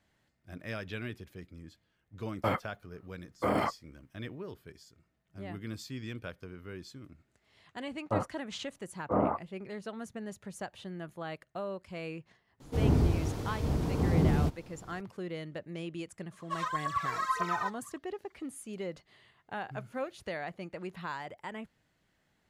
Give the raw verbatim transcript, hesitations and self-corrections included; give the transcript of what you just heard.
and A I-generated fake news going to tackle it when it's facing them. And it will face them. And yeah. we're going to see the impact of it very soon. And I think there's kind of a shift that's happening. I think there's almost been this perception of like, oh, okay, fake news, I can figure it out because I'm clued in, but maybe it's going to fool my grandparents. You know, almost a bit of a conceited uh, approach there, I think, that we've had. And I